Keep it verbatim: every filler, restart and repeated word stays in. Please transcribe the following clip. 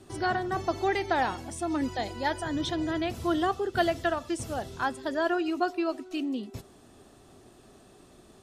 बेरोजगारांना पकोडे तळा असं म्हणताय, याच अनुषंगाने कोल्हापूर कलेक्टर ऑफिसवर आज हजारो युवक युवतींनी